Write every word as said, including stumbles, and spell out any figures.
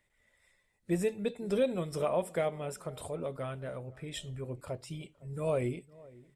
Wir sind mittendrin, unsere Aufgaben als Kontrollorgan der europäischen Bürokratie neu